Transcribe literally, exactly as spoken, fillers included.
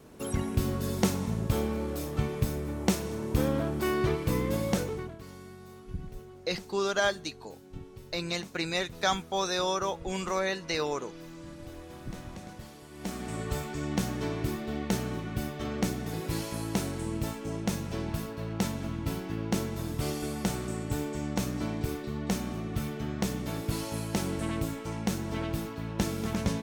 Escudo heráldico. En el primer campo de oro, un roel de oro.